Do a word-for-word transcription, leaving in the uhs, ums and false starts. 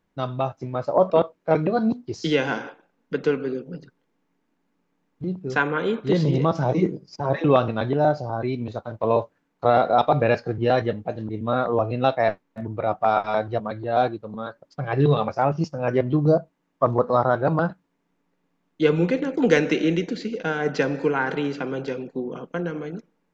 nambah si massa otot karena dia kan nipis. Iya, betul betul betul. Gitu. Sama itu Jadi sih. minimal sehari sehari luangin aja lah sehari misalkan kalau apa beres kerja jam empat jam lima luangin lah kayak beberapa jam aja gitu Mas. Setengah jam juga nggak masalah sih, setengah jam juga buat olahraga mah. Ya mungkin aku menggantiin itu sih uh, jamku lari sama jamku apa namanya